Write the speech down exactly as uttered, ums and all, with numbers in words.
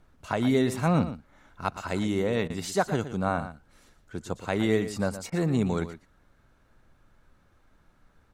바이엘상. 아, 바이엘. 이제 시작하셨구나. 그렇죠. 바이엘 지나서 체르니 뭐 이렇게.